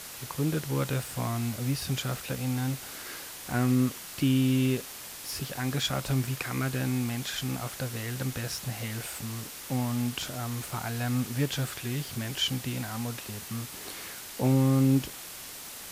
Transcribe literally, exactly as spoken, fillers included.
gegründet wurde von WissenschaftlerInnen, ähm, die sich angeschaut haben, wie kann man den Menschen auf der Welt am besten helfen und ähm, vor allem wirtschaftlich Menschen, die in Armut leben. Und